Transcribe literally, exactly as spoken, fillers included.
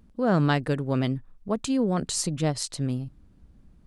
"Well, my good woman, what do you want to suggest to me?"